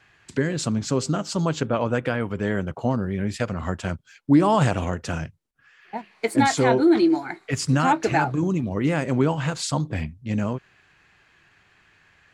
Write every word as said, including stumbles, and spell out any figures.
experience something. So it's not so much about, oh, that guy over there in the corner, you know, he's having a hard time. We all had a hard time. Yeah. It's and not so taboo anymore. It's not taboo about. anymore. Yeah. And we all have something, you know.